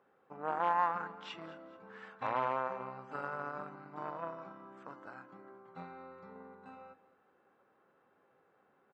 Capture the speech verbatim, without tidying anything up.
want you all the more for that.